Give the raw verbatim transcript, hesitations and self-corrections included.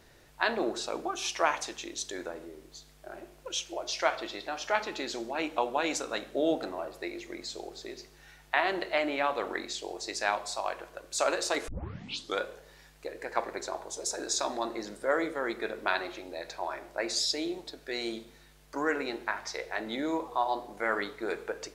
And also, what strategies do they use? Right? What, what strategies? Now, strategies are, way, are ways that they organise these resources and any other resources outside of them. So let's say, but get a couple of examples. Let's say that someone is very, very good at managing their time. They seem to be brilliant at it, and you aren't very good, but to